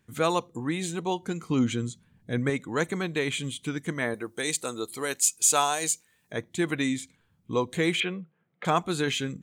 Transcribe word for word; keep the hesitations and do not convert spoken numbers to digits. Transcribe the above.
develop reasonable conclusions, and make recommendations to the commander based on the threat's size, activities, location, composition,